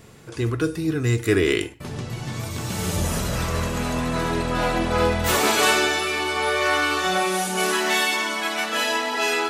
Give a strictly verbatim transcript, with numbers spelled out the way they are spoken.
අන්තිමට තීරණය කරේ.